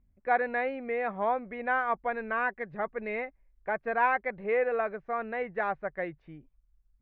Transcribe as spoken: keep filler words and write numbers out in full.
करनहिमे हम बिना अपन नाक झँपने कचराक ढेर लगसँ नहि जा सकै छी।